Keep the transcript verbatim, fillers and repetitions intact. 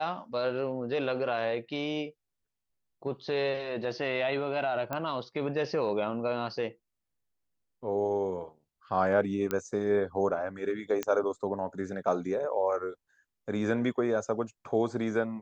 पर मुझे लग रहा है कि कुछ जैसे एआई वगैरह आ रखा ना, उसकी वजह से हो गया उनका यहाँ से। ओ हाँ यार, ये वैसे हो रहा है। मेरे भी कई सारे दोस्तों को नौकरी से निकाल दिया है, और रीजन भी कोई ऐसा कुछ ठोस रीजन